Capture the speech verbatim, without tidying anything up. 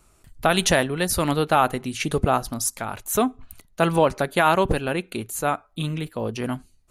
Tali cellule sono dotate di citoplasma scarso, talvolta chiaro per la ricchezza in glicogeno.